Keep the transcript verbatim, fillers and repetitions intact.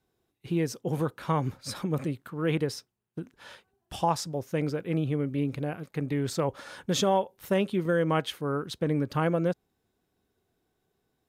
he has overcome some of the greatest possible things that any human being can can do. So, Nishal, thank you very much for spending the time on this.